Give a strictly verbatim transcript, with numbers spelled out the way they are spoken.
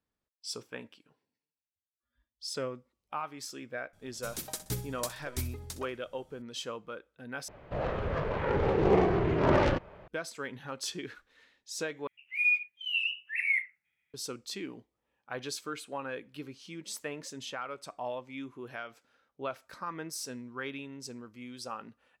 So thank you. So obviously that is a, you know, a heavy way to open the show, but Anessa, best right now to segue episode two. I just first want to give a huge thanks and shout out to all of you who have left comments and ratings and reviews on